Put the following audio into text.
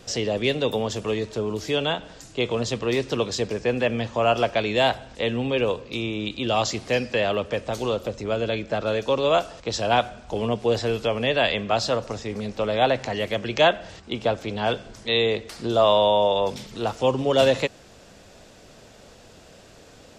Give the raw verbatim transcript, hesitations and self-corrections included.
Se irá viendo cómo ese proyecto evoluciona, que con ese proyecto lo que se pretende es mejorar la calidad, el número y, y los asistentes a los espectáculos del Festival de la Guitarra de Córdoba, que se hará, como no puede ser de otra manera, en base a los procedimientos legales que haya que aplicar y que al final eh, lo, la fórmula de gestión